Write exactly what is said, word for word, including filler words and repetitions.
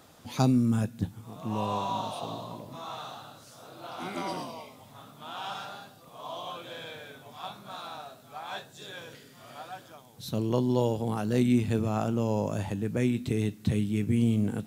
محمد. اللهم صل على صلى الله عليه وعلى أهل بيته الطيبين